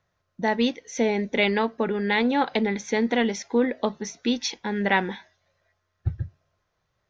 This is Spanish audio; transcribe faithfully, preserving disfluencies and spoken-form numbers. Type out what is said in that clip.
David se entrenó por un año en el Central School of Speech and Drama.